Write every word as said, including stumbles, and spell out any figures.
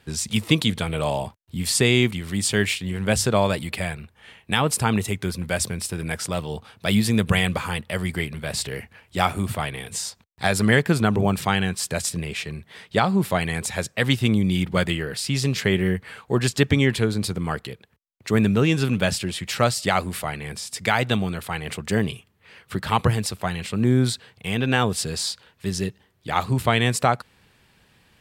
is you think you've done it all. You've saved, you've researched, and you've invested all that you can. Now it's time to take those investments to the next level by using the brand behind every great investor, Yahoo Finance. As America's number one finance destination, Yahoo Finance has everything you need, whether you're a seasoned trader or just dipping your toes into the market. Join the millions of investors who trust Yahoo Finance to guide them on their financial journey. For comprehensive financial news and analysis, visit yahoo finance dot com.